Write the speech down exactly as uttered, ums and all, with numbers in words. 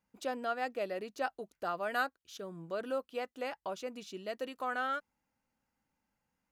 तुमच्या नव्या गॅलरीच्या उक्तावणाक शंबर लोक येतले अशें दिशिल्लें तरी कोणाक?